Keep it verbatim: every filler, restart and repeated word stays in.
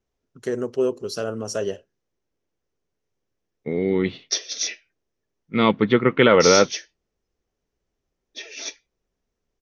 que no pudo cruzar al más allá. Uy. No, pues yo creo que la verdad,